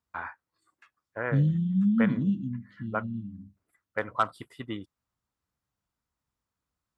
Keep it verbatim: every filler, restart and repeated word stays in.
อา เออ อืเป็น ม อือ โอเค แล้ว เป็นความคิดที่ดี